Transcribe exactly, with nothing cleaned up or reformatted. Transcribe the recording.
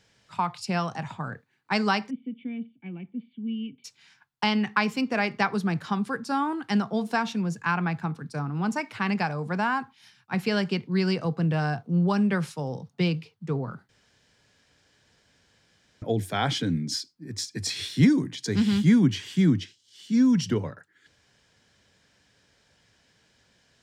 cocktail at heart. I like the citrus. I like the sweet. And I think that I that was my comfort zone, and the old fashioned was out of my comfort zone. And once I kind of got over that, I feel like it really opened a wonderful big door. Old fashions, it's it's huge. It's a mm-hmm. huge, huge, huge door.